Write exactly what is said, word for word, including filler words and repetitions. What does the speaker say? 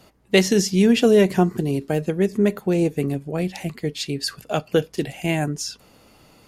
This is usually accompanied by the rhythmic waving of white handkerchiefs with uplifted hands.